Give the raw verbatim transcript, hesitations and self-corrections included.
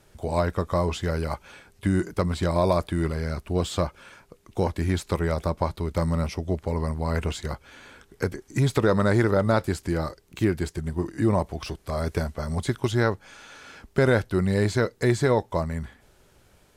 aikakausia ja tyy, tämmöisiä alatyylejä ja tuossa kohti historiaa tapahtui tämmöinen sukupolven vaihdos ja et historia menee hirveän nätisti ja kiltisti niin kuin juna puksuttaa eteenpäin, mutta sitten kun siihen perehtyy, niin ei se, ei se olekaan niin